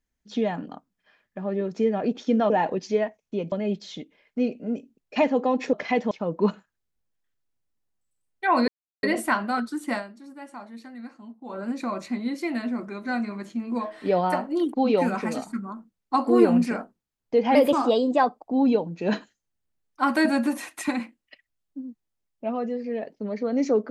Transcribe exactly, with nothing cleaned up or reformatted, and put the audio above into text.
倦了，然后就今天早上一听到来，我直接点播那一曲，那那开头刚出，开头跳过。让我有点想到之前就是在小学生里面很火的那首陈奕迅的那首歌，不知道你有没有听过？有啊，叫逆孤勇者还是什么？哦，孤勇者。对，它有个谐音叫孤勇者。啊，对对对对对。嗯，然后就是怎么说那首歌。